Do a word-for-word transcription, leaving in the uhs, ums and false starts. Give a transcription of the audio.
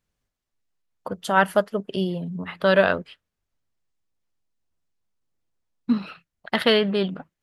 كنتش عارفة اطلب ايه، محتارة قوي. اخر الليل بقى.